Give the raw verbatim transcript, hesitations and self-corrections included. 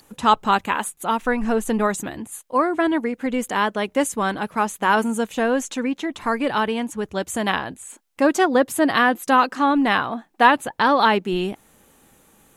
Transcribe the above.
top podcasts offering host endorsements, or run a reproduced ad like this one across thousands of shows to reach your target audience with Libsyn Ads. Go to libsyn ads dot com now. That's L I B